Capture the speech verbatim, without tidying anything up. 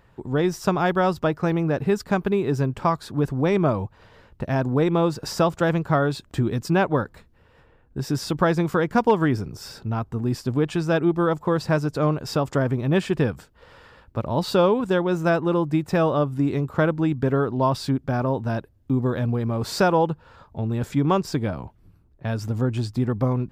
raised some eyebrows by claiming that his company is in talks with Waymo to add Waymo's self-driving cars to its network. This is surprising for a couple of reasons, not the least of which is that Uber, of course, has its own self-driving initiative. But also, there was that little detail of the incredibly bitter lawsuit battle that Uber and Waymo settled only a few months ago. As The Verge's Dieter Bohn